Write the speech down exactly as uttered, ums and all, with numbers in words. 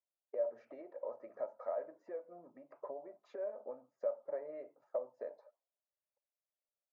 Er besteht aus den Katastralbezirken Vítkovice und Zabrze V Z.